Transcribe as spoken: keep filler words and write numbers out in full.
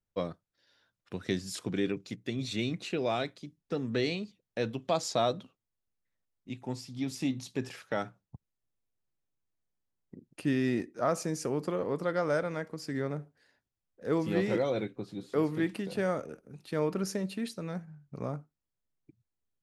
Ó, porque eles descobriram que tem gente lá que também é do passado e conseguiu se despetrificar. Que, ah, sim, isso é outra, outra galera, né, conseguiu, né? Eu Sim, outra vi, galera que conseguiu se eu vi que despetrificar. tinha, tinha outra cientista, né, lá.